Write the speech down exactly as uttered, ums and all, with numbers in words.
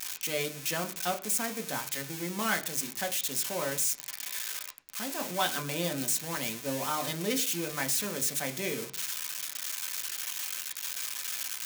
Jade jumped up beside the doctor, who remarked as he touched his horse, "I don't want a man this morning, though I'll enlist you in my service if I do."